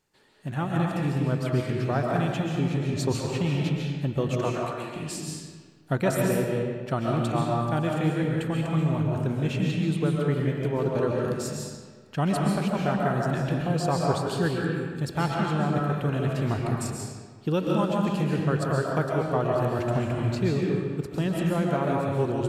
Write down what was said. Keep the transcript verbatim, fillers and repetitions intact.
and how N F Ts and Web three can drive financial inclusion and social change and build stronger communities. Our guest today, John Utah, founded Favor in twenty twenty-one with a mission to use Web three to make the world a better place. Johnny's professional background is in enterprise software security, and his passion is around the crypto and N F T markets. He led the launch of the Kindred Hearts Art Collectible project in March twenty twenty-two, with plans to drive value for holders